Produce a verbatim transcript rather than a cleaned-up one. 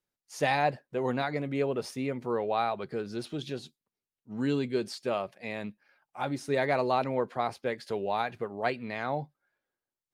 sad that we're not going to be able to see him for a while, because this was just really good stuff. And obviously I got a lot more prospects to watch, but right now